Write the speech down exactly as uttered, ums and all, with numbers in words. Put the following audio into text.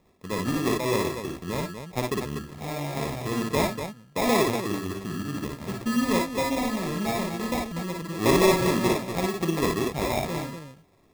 그 다음 미국에 달러가 들어있으면 화폐를 줍니다. 아, 그러니까 달러를 화폐를 이렇게 유리잖아. 금리가 똑같다는 옛날에 우리가 원래는 이제 한국 금리가 높아.